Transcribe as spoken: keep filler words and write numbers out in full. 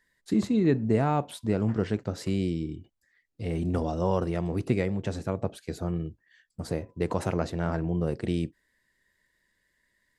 Sí, sí, de, de apps, de algún proyecto así eh, innovador, digamos. Viste que hay muchas startups que son, no sé, de cosas relacionadas al mundo de cripto